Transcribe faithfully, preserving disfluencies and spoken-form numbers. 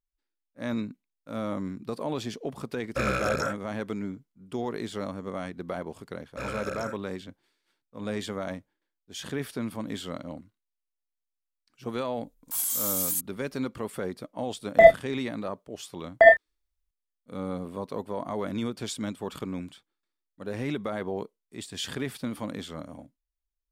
En um, dat alles is opgetekend in de Bijbel. En wij hebben nu, door Israël hebben wij de Bijbel gekregen. Als wij de Bijbel lezen, dan lezen wij de schriften van Israël. Zowel uh, de wet en de profeten als de evangelie en de apostelen. Uh, wat ook wel Oude en Nieuwe Testament wordt genoemd. Maar de hele Bijbel is de schriften van Israël.